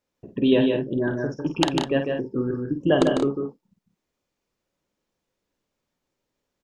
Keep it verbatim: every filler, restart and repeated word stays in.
Trías, finanzas islámicas, estudios islámicos,